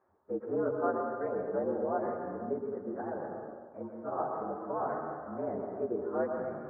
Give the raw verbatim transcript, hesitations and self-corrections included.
They came upon a spring of running water in the midst of the island, and saw from afar men digging hard to